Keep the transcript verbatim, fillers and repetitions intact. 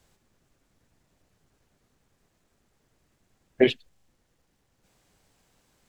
قشطة.